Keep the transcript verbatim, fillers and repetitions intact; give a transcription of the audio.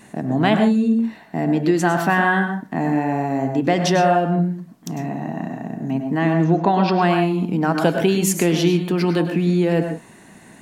euh, mon mari, euh, mes deux enfants, euh, des belles jobs, euh, maintenant un nouveau conjoint, une entreprise que j'ai toujours depuis euh,